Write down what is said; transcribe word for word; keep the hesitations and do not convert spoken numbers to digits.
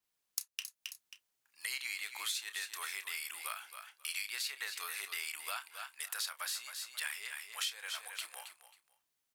Neirio ireko ciendetwo hĩndĩ ya iruga. Irio iria ciendetwo hĩndĩ ya iruga nĩ ta cabaci, njahi, mũcere na mũkimo.